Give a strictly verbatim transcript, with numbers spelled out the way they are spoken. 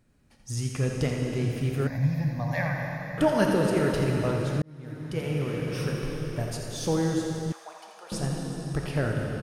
Zika, dengue fever, and even malaria. Don't let those irritating bugs ruin your day or your trip. That's Sawyer's twenty percent Picardy.